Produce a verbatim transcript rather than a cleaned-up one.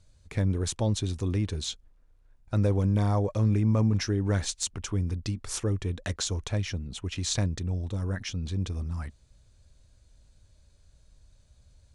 came the responses of the leaders, and there were now only momentary rests between the deep-throated exhortations which he sent in all directions into the night.